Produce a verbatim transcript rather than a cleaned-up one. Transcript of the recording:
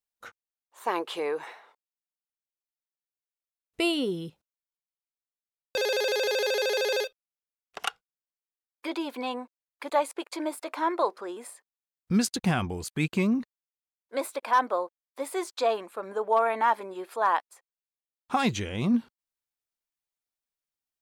Thank you. B. Good evening. Could I speak to Mister Campbell, please? Mister Campbell speaking. Mister Campbell, this is Jane from the Warren Avenue flat. Hi, Jane.